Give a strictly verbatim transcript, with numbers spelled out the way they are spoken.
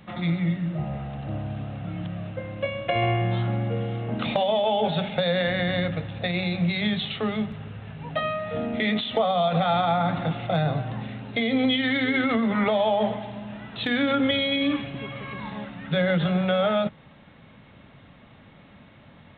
Cause if everything is true, it's what I have found in you, Lord. To me, there's another.